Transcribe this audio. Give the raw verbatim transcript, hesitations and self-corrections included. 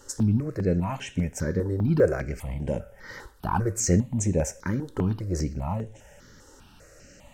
Minute der Nachspielzeit eine Niederlage verhindern. Damit senden sie das eindeutige Signal,